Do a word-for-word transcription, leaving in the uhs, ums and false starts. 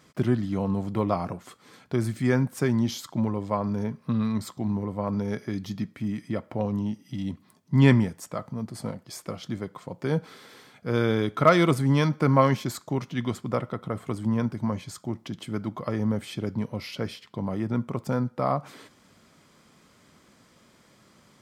trylionów dolarów. To jest więcej niż skumulowany, mm, skumulowany G D P Japonii i Niemiec. Tak? No to są jakieś straszliwe kwoty. Kraje rozwinięte mają się skurczyć, gospodarka krajów rozwiniętych ma się skurczyć według I M F średnio o sześć przecinek jeden procent.